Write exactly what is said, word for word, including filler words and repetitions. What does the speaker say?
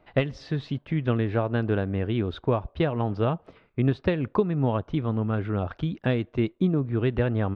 Elle se situe dans les jardins de la mairie au square Pierre Lanza. Une stèle commémorative en hommage au harki a été inaugurée dernièrement.